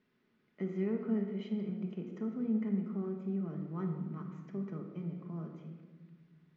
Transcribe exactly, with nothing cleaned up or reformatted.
A zero coefficient indicates total income equality while one marks total inequality.